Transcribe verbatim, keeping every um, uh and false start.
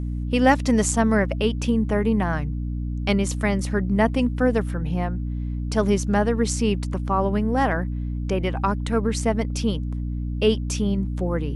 He left in the summer of eighteen thirty-nine, and his friends heard nothing further from him till his mother received the following letter dated October seventeenth, eighteen forty.